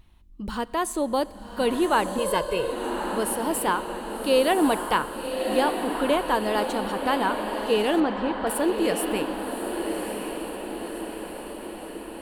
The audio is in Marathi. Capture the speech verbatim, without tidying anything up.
भातासोबत कढी वाढली जाते व सहसा केरळ मट्टा या उकड्या तांदळाच्या भाताला केरळमध्ये पसंती असते.